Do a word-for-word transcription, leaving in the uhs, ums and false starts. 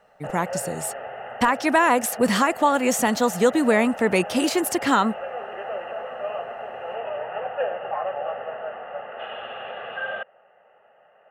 practices. Pack your bags with high-quality essentials you'll be wearing for vacations to come.